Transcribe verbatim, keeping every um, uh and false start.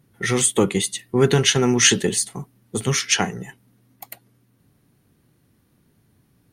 Жорстокість, витончене мучительство, знущання